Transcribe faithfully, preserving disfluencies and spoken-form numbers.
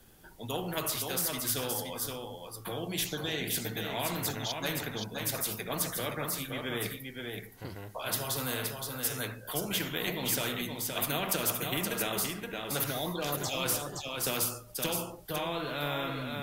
Und oben hat sich das wieder so, so, so komisch bewegt, so mit den Armen so geschlenkert und dann hat sich der ganze Körper sich irgendwie bewegt. Mhm. Es war so eine, es war so eine, so eine komische Bewegung, es sah auf eine Art sah es behindert aus und auf eine andere Art sah es total